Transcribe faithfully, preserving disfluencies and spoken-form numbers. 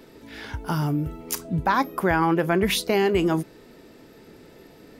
um, background of understanding of